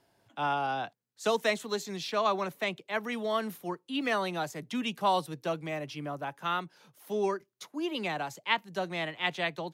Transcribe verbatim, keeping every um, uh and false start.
Uh, so thanks for listening to the show. I want to thank everyone for emailing us at dutycallswithdougman at gmail dot com, for tweeting at us at the Dougman and at Jack Dolt,